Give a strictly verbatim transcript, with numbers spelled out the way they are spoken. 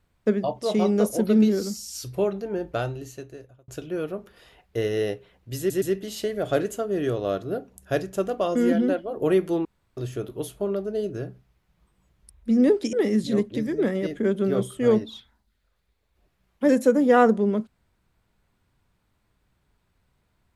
Tabii Abla şeyin hatta nasıl o da bir bilmiyorum. spor değil mi? Ben lisede hatırlıyorum. Ee, bize, bize bir şey ve harita veriyorlardı. Haritada bazı Hı hı. yerler var. Orayı bulmaya çalışıyorduk. O sporun adı neydi? Bilmiyorum ki, mi izcilik Yok, gibi mi izcilik değil. Yok, yapıyordunuz? Yok. hayır. Haritada yer bulmak.